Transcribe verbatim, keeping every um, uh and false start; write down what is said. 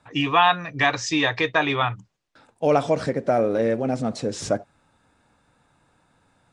Iván García. ¿Qué tal, Iván? Hola, Jorge, ¿qué tal? Eh, buenas noches.